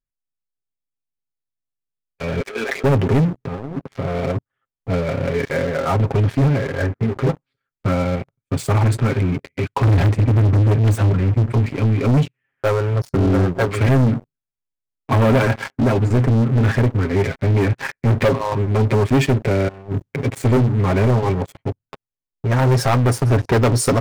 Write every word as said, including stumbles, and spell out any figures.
لك لها دورين تمام ف قعدنا كلنا فيها اتنين وكده فالصراحه لسه الكون هادي جدا بالنسبه للناس هوليين فيه قوي قوي طب الناس اللي فاهم اه لا لا وبالذات ان انا خارج مع العيله فاهم انت ما انت ما فيش انت بتسافر مع العيله ومع المصحاب يعني ساعات بسافر كده بس